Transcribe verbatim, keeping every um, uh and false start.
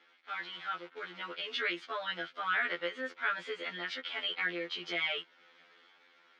Gardaí have reported no injuries following a fire at a business premises in Letterkenny earlier today.